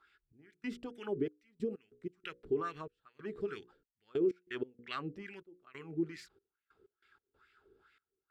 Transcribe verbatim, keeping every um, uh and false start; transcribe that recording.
নির্দিষ্ট কোনো ব্যক্তির জন্য কিছুটা ফোলা ভাব স্বাভাবিক হলেও বয়স এবং ক্লান্তির মতো কারণগুলি